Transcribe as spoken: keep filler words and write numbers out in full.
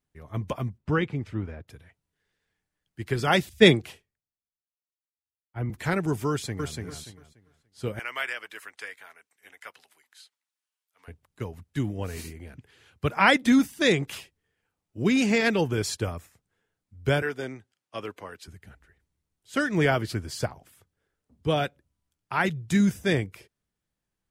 I'm, I'm breaking through that today because I think I'm kind of reversing, reversing this. this. So, and I might have a different take on it in a couple of weeks. I might go do one eighty again. But I do think we handle this stuff better than other parts of the country. Certainly, obviously, the South. But I do think